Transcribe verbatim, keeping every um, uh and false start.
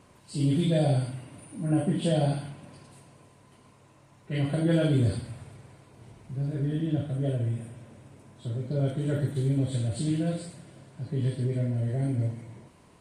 significa una fecha que nos cambió la vida. Entonces Violín nos cambió la vida, sobre todo aquellos que estuvimos en las islas, aquellos que estuvieron navegando